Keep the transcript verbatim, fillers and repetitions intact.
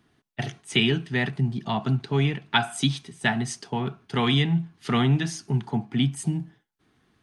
Erzählt werden die Abenteuer aus Sicht seines treuen Freundes und Komplizen